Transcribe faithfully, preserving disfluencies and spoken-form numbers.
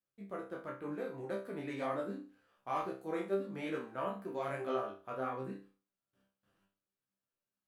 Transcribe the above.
படுத்தப்பட்டுள்ள முடக்க நிலையானது ஆக குறைந்தது மேலும் நான்கு வாரங்களால் அதாவது